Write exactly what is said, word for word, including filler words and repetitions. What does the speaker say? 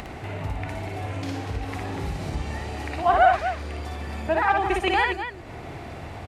Suara? Suara apa bistingan?